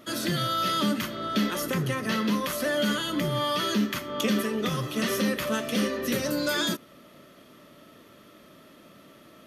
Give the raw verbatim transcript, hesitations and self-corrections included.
Hasta que hagamos el amor, ¿qué tengo que hacer para que entiendas?